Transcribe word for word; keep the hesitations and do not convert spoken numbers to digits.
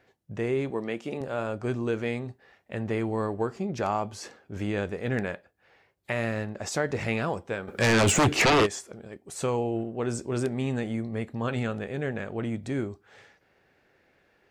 They were making a good living and they were working jobs via the internet. And I started to hang out with them, and I was really curious. I mean, like, so what does what does it mean that you make money on the internet? What do you do?